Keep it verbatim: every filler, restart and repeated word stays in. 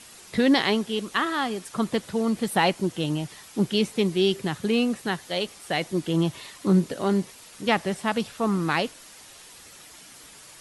Töne eingeben, aha, jetzt kommt der Ton für Seitengänge und gehst den Weg nach links, nach rechts, Seitengänge. Und, und ja, das habe ich vom Mike